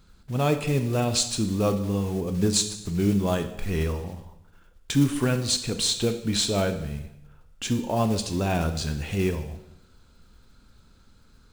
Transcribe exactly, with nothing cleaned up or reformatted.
When I came last to Ludlow amidst the moonlight pale, two friends kept step beside me, two honest lads in hail.